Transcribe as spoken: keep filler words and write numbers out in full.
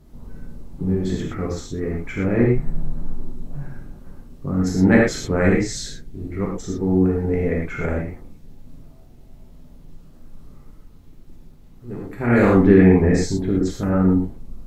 moves it across the egg tray, finds the next place and drops the ball in the egg tray. And it will carry on doing this until it's found